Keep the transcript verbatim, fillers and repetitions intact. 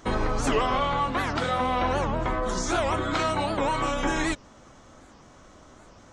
Slow me down, 'cause I never wanna leave.